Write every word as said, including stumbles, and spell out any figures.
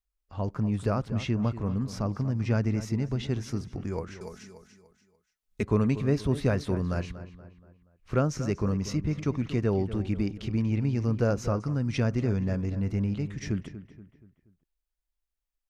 Halkın yüzde altmışı Macron'un salgınla mücadelesini başarısız buluyor. Ekonomik ve sosyal sorunlar. Fransız ekonomisi pek çok ülkede olduğu gibi iki bin yirmi yılında salgınla mücadele önlemleri nedeniyle küçüldü.